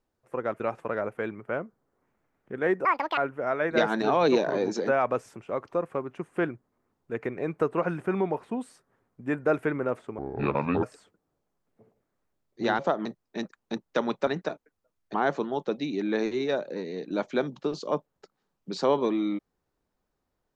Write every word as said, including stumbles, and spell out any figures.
اتفرج على راح اتفرج على فيلم، فاهم؟ العيد اه انت ممكن على الف- على العيد عايز يعني اه تخرج يا إذا- وبتاع بس مش اكتر، فبتشوف فيلم. لكن انت تروح للفيلم مخصوص، دي ده الفيلم نفسه يعني بس. يعني فاهم انت انت انت مت- انت معايا في النقطة دي اللي هي آه، الافلام بتسقط بسبب